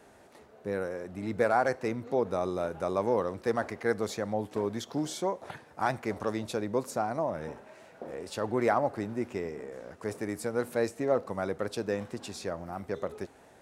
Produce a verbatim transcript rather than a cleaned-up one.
per, di liberare tempo dal, dal lavoro. È un tema che credo sia molto discusso anche in provincia di Bolzano e, e ci auguriamo quindi che a questa edizione del festival, come alle precedenti, ci sia un'ampia partecipazione.